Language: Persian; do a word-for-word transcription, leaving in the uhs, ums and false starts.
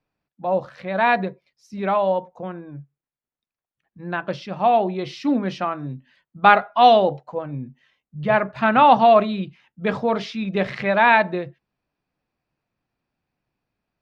با خرد سیراب کن، نقشه های شومشان بر آب کن. گر پناه آری به خورشید خرد،